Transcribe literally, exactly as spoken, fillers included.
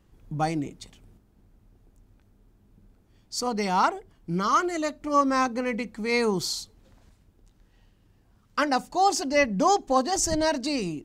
by nature. So, they are non-electromagnetic waves, and of course, they do possess energy.